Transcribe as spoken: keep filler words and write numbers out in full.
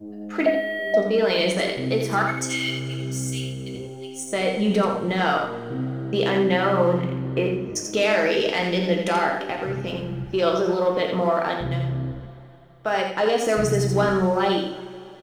Predictable feeling is that it's hard to see things that you don't know. The unknown is scary, and in the dark, everything feels a little bit more unknown. But I guess there was this one light